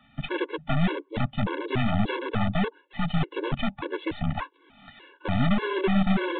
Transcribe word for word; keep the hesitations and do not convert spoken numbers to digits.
이렇게 따면 이렇게 나눠진 남자보다도 사실 기분 좀 받을 수 있습니다.